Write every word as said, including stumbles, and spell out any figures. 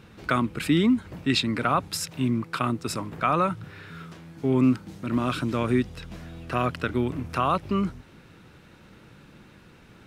Camperfin ist in Grabs im Kanton Sankt Gallen und wir machen hier heute Tag der guten Taten.